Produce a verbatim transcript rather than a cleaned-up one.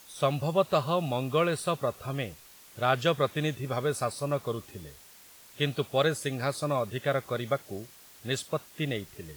ସମ୍ଭବତଃ ମଙ୍ଗଳେଶ ପ୍ରଥମେ ରାଜପ୍ରତିନିଧି ଭାବେ ଶାସନ କରୁଥିଲେ, କିନ୍ତୁ ପରେ ସିଂହାସନ ଅଧିକାର କରିବାକୁ ନିଷ୍ପତ୍ତି ନେଇଥିଲେ।